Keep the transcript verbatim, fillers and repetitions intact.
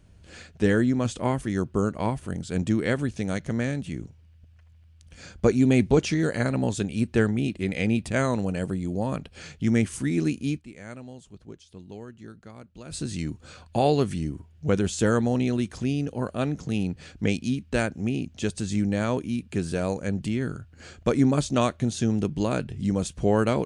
There you must offer your burnt offerings and do everything I command you. But you may butcher your animals and eat their meat in any town whenever you want. You may freely eat the animals with which the Lord your God blesses you. All of you, whether ceremonially clean or unclean, may eat that meat, just as you now eat gazelle and deer. But you must not consume the blood. You must pour it out